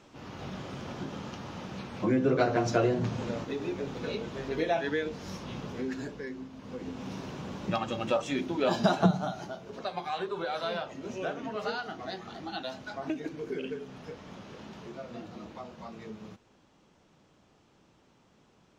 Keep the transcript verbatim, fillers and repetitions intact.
Begitu rekan-rekan sekalian. Jangan ngecor sih itu ya. Pertama kali tuh W A saya. Dan mau ke sana, emang ada.